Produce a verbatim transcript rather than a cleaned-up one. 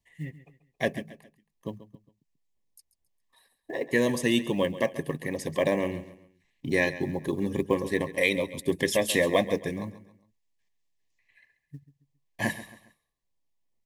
A ti- ¿cómo? Eh, quedamos ahí como empate porque nos separaron. Ya como que unos reconocieron, hey, no, pues tú empezaste, aguántate, ¿no?